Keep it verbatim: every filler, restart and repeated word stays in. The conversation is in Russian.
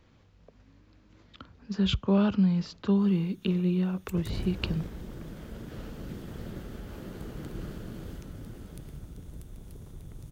зашкварные истории илья прусикин.